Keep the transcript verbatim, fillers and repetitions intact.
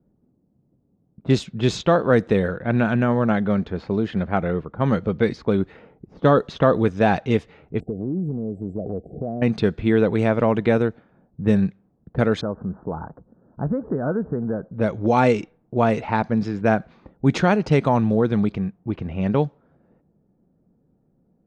Just just start right there. I know, I know we're not going to a solution of how to overcome it, but basically start start with that. If if the reason is, is that we're trying to appear that we have it all together, then cut ourselves some slack. I think the other thing that, that why why it happens is that we try to take on more than we can we can handle.